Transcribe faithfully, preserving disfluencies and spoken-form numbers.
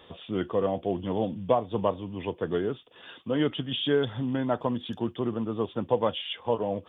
z Koreą Południową. Bardzo, bardzo dużo tego jest. No i oczywiście my na Komisji Kultury będę zastępować chorą